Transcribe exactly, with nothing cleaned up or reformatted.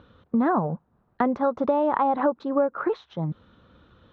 No. Until today I had hoped you were a Christian.